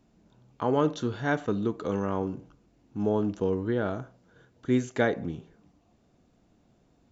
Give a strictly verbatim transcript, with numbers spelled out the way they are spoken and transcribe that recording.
I want to Have A Look around Monrovia Please Guide Me